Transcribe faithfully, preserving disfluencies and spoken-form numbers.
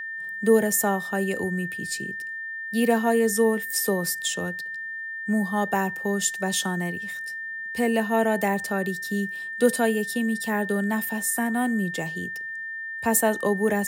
دور ساقهای او می پیچید. گیره های زلف سست شد. موها بر پشت و شانه ریخت. پله ها را در تاریکی دوتا یکی می کرد و نفس زنان می جهید. پس از عبور از